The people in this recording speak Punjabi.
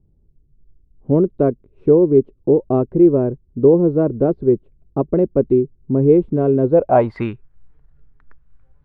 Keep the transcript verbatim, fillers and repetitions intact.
ਹੁਣ ਤੱਕ ਸ਼ੋਅ ਵਿੱਚ ਉਹ ਆਖਰੀ ਵਾਰ ਦੋ ਹਜ਼ਾਰ ਦਸ ਵਿੱਚ ਆਪਣੇ ਪਤੀ ਮਹੇਸ਼ ਨਾਲ ਨਜ਼ਰ ਆਈ ਸੀ।